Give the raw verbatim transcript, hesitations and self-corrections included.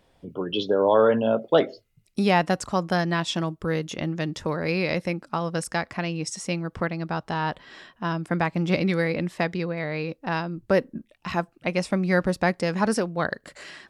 bridges there are in a place. Yeah, that's called the National Bridge Inventory. I think all of us got kind of used to seeing reporting about that um, from back in January and February. Um, but have, I guess from your perspective, how does it work?